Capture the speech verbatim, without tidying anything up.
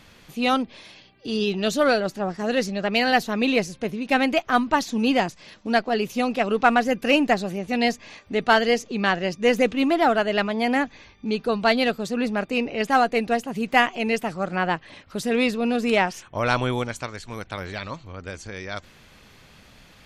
Y no solo a los trabajadores, sino también a las familias, específicamente AMPAs Unidas, una coalición que agrupa más de treinta asociaciones de padres y madres. Desde primera hora de la mañana, mi compañero José Luis Martín estaba atento a esta cita en esta jornada. José Luis, buenos días. Hola, muy buenas tardes, muy buenas tardes ya, ¿no? Desde ya...